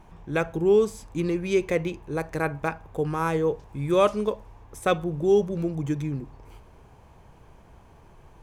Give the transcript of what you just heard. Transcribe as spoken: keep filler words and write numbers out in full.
Lac Rose ina wiye kadi Lac Radba ko maayo yotgo sabu goobu mo ngu jogi ndu